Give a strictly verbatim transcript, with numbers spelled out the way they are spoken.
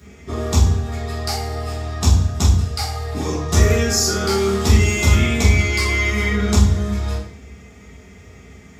will disappear.